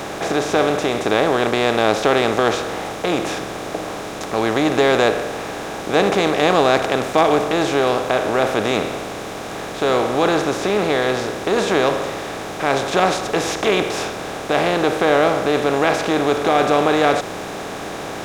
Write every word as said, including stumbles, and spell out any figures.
Exodus seventeen today. We're going to be in uh, starting in verse eight. Uh, we read there that, then came Amalek and fought with Israel at Rephidim. So what is the scene here is Israel has just escaped the hand of Pharaoh. They've been rescued with God's almighty outside.